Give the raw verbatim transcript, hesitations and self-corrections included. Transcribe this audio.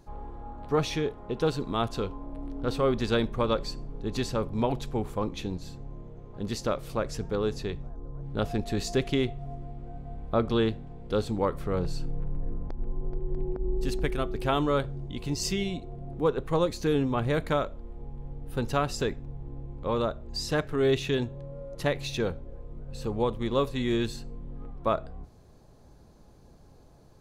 brush it, it doesn't matter. That's why we design products. They just have multiple functions and just that flexibility. Nothing too sticky, ugly, doesn't work for us. Just picking up the camera, you can see what the product's doing in my haircut. Fantastic. All that separation, texture. It's a word we love to use, but